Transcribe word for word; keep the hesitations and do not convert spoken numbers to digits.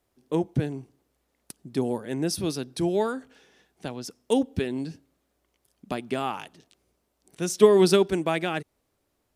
open door. And this was a door that was opened by God. This door was opened by God.